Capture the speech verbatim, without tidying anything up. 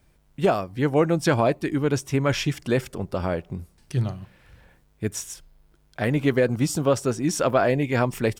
Ja, wir wollen uns ja heute über das Thema Shift Left unterhalten. Genau. Jetzt, einige werden wissen, was das ist, aber einige haben vielleicht